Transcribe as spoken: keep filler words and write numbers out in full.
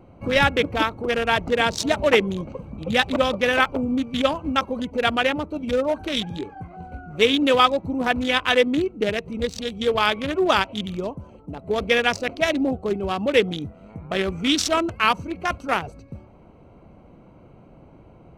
kwiyandika kugerera njira cia urimi iria irongerera umithio na kugitira maria matuthiururukiirie thiini wa gukuruhania arimi ndereti-ini ciigie wagiriru wa irio na kuongerera cekeri muhuko-ini wa murimi. Biovision Africa Trust